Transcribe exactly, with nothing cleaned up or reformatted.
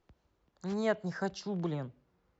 нет не хочу блин